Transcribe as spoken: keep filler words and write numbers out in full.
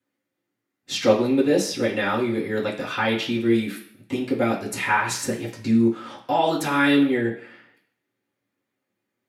struggling with this right now, you're, you're like the high achiever, you think about the tasks that you have to do all the time, you're